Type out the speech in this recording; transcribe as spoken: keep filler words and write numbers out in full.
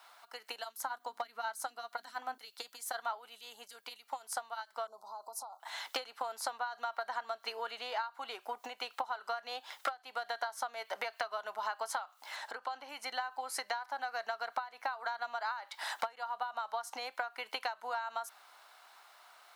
कृति लम्सारको परिवारसँग प्रधानमन्त्री केपी शर्मा ओलीले हिजो टेलिफोन संवाद गर्नुभएको छ। टेलिफोन संवादमा प्रधानमन्त्री ओलीले आफूले कूटनीतिक पहल गर्ने प्रतिबद्धता समेत व्यक्त गर्नुभएको छ। रूपन्देही जिल्लाको सिद्धार्थनगर नगरपालिका वडा नम्बर आठ भैरहवामा बस्ने प्रकृतिका बुवा आमा